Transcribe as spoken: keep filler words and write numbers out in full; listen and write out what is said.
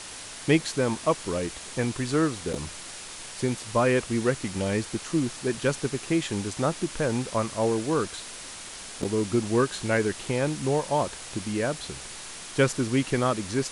makes them upright, and preserves them, since by it we recognize the truth that justification does not depend on our works, although good works neither can nor ought to be absent, just as we cannot exist